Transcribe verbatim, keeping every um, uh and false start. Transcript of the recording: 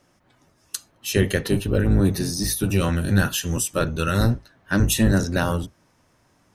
شرکت‌هایی که برای محیط زیست و جامعه نقش مثبت دارن همچنین از لحاظ